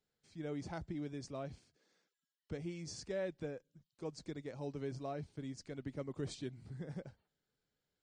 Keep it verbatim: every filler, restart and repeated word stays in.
You know, he's happy with his life, but he's scared that God's going to get hold of his life and he's going to become a Christian.